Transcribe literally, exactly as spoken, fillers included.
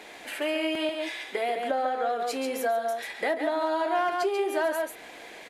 Free, the blood of Jesus, the blood of Jesus.